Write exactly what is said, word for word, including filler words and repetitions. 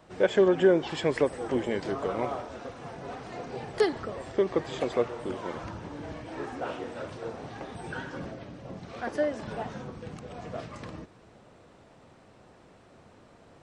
Ja się urodziłem tysiąc lat później tylko, no. Tylko? Tylko tysiąc lat później. A co jest